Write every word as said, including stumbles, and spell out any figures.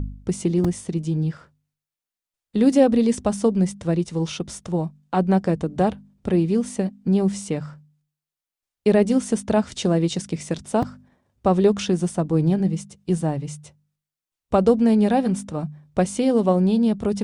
поселилась среди них. Люди обрели способность творить волшебство, однако этот дар проявился не у всех. И родился страх в человеческих сердцах, повлекший за собой ненависть и зависть. Подобное неравенство посеяло волнение против